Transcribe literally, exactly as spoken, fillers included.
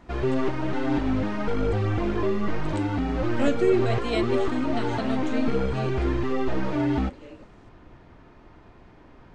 Rydw i wedi ennill un allan o dri i gyd.